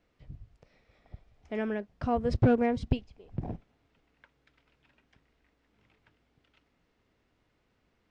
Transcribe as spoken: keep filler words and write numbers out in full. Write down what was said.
And I'm going to call this program Speak to Me.